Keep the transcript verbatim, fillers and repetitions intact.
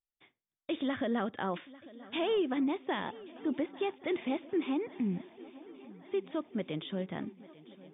Ich lache laut auf. Hey, Vanessa, du bist jetzt in festen Händen. Sie zuckt mit den Schultern.